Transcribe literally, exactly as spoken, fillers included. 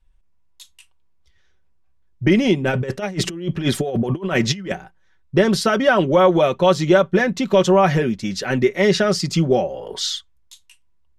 Benin na better historic place for Obodo, Nigeria. Dem sabi am well well cause e get plenty cultural heritage and the ancient city walls.